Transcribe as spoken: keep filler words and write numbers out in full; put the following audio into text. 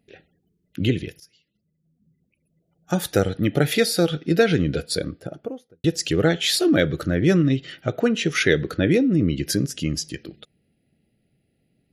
Гельвеций. Автор не профессор и даже не доцент, а просто детский врач, самый обыкновенный, окончивший обыкновенный медицинский институт.